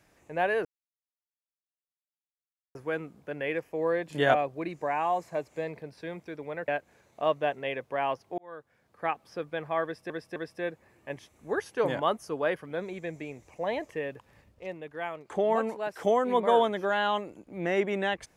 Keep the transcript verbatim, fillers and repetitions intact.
And that is when the native forage, yep. uh, woody browse, has been consumed through the winter of that native browse, or crops have been harvested, harvested and we're still yep. months away from them even being planted in the ground. Corn, corn will go in the ground maybe next